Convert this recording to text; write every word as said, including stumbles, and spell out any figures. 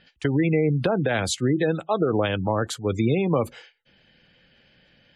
to rename Dundas Street and other landmarks with the aim of